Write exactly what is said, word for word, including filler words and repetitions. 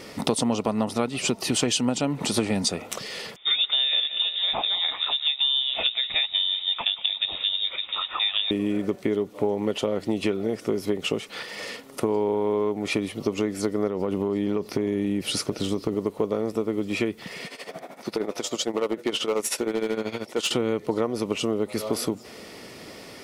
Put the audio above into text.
To, co może Pan nam zdradzić przed jutrzejszym meczem, czy coś więcej? I dopiero po meczach niedzielnych, to jest większość, to musieliśmy dobrze ich zregenerować, bo i loty i wszystko też do tego dokładając, dlatego dzisiaj tutaj na tej sztucznej murawie pierwszy raz też pogramy, zobaczymy w jaki sposób